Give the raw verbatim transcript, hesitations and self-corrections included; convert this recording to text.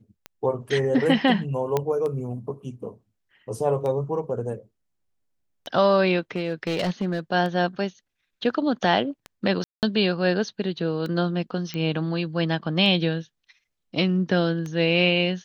porque de resto no lo juego ni un poquito. O sea, lo que hago es puro perder. Oy, ok, ok, así me pasa. Pues yo como tal, me gustan los videojuegos, pero yo no me considero muy buena con ellos. Entonces,